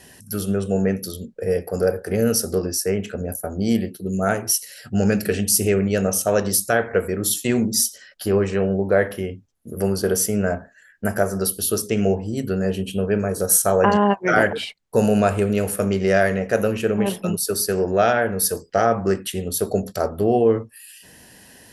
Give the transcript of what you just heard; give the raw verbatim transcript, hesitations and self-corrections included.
dos meus momentos é, quando eu era criança, adolescente, com a minha família e tudo mais. O momento que a gente se reunia na sala de estar para ver os filmes, que hoje é um lugar que, vamos dizer assim, na, na casa das pessoas tem morrido, né? A gente não vê mais a sala de Ah, estar verdade. como uma reunião familiar, né? Cada um geralmente está no Uhum. seu celular, no seu tablet, no seu computador.